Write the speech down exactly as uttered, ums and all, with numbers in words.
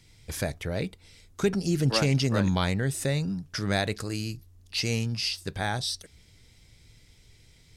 effect, right? Couldn't even right, changing right. a minor thing dramatically change the past?